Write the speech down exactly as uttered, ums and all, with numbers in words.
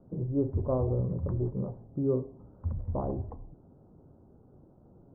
Здесь указываем, это будет у нас pure size.